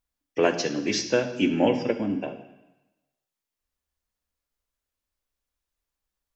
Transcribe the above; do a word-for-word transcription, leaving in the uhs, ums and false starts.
Platja nudista i molt freqüentada.